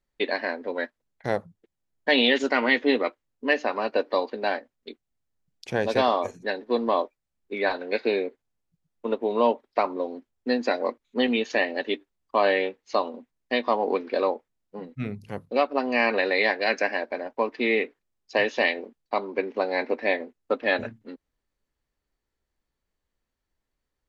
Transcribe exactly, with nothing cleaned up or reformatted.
ติดอาหารถูกไหมครับถ้าอย่างนี้ก็จะทำให้พืชแบบไม่สามารถเติบโตขึ้นได้อีกใช่ใช่แล้วก็อย่างที่คุณบอกอีกอย่างหนึ่งก็คืออุณหภูมิโลกต่ำลงเนื่องจากแบบไม่มีแสงอาทิตย์คอยส่องให้ความอบอุ่นแก่โลกอืมอืมครับแล้วก็พลังงานหลายๆอย่างก็อาจจะหายไปนะพวกที่ใช้แสงทำเป็นพลังงานทดแทนทดแทนอ่ะอืม